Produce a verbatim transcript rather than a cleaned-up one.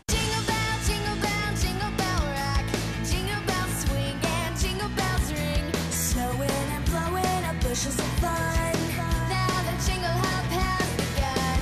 Jingle bell, jingle bell, jingle bell rock. Jingle bells swing and jingle bells ring. Snowing and blowing up bushels of fun. Now the jingle hop has begun.